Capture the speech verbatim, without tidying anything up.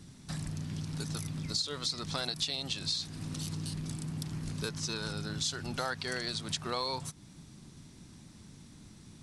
that the, the surface of the planet changes, that uh, there are certain dark areas which grow,